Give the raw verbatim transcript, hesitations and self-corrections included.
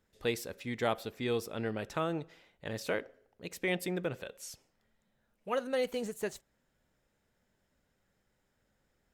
Place a few drops of Feals under my tongue, and I start experiencing the benefits. One of the many things that sets